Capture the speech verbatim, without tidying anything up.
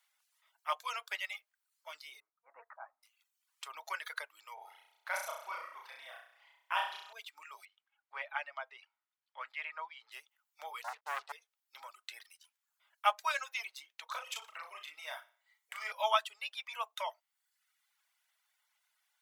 Apuoyo nopenje ni Onjiri idhi kanye? To nokone kaka dwe no. Kaka apuoyo nodwoke niya, an gi ng'wech moloyi, we an ema adhi. Onjiri nowinje mowene pote ni mondo oter ne ji. Apuoyo nodhi ir ji to ka nochopo to nokone ji niya, dwe owacho ni gibiro tho.